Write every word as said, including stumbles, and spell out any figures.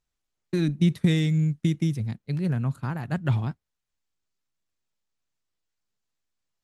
Ừ, đi thuê pê tê chẳng hạn, em nghĩ là nó khá là đắt đỏ á.